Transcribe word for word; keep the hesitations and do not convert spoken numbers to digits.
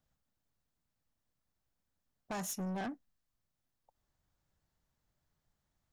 Fácil, ¿no?